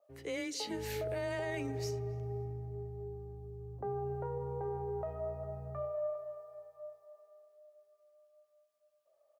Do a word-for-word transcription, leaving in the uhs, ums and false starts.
Picture frames.